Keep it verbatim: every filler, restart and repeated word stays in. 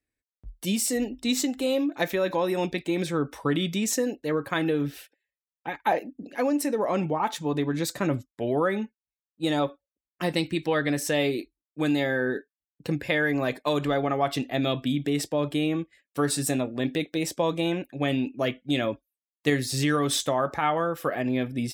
decent, decent game. I feel like all the Olympic Games were pretty decent. They were kind of, I, I, I wouldn't say they were unwatchable. They were just kind of boring. You know, I think people are going to say when they're comparing like, oh, do I want to watch an M L B baseball game versus an Olympic baseball game when like, you know, there's zero star power for any of these